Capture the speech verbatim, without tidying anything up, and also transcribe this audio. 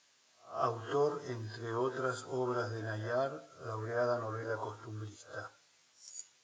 autor, entre otras obras de Nayar, laureada novela costumbrista.